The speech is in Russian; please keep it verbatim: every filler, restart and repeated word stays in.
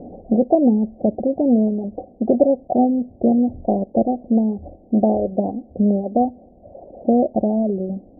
Детонация при замене гидрокомпенсаторов на балда меда ферали.